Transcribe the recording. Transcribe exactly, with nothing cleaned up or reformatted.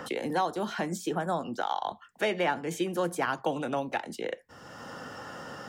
觉，你知道我就很喜欢那种你知道被两个星座夹攻的那种感觉。